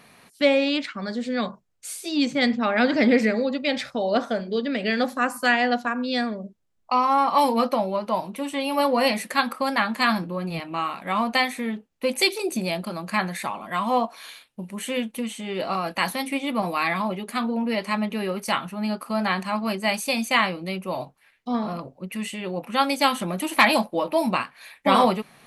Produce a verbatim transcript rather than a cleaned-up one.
非常的就是那种细线条，然后就感觉人物就变丑了很多，就每个人都发腮了、发面了。哦哦，我懂我懂，就是因为我也是看柯南看很多年嘛，然后但是对最近几年可能看的少了，然后我不是就是呃打算去日本玩，然后我就看攻略，他们就有讲说那个柯南他会在线下有那种呃，嗯我就是我不知道那叫什么，就是反正有活动吧，然后嗯我就